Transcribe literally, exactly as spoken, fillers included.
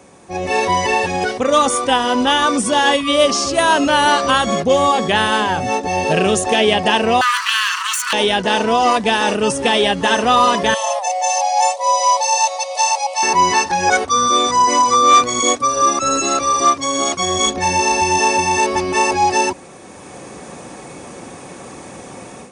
Просто нам завещана от Бога русская дорога, русская дорога, русская дорога.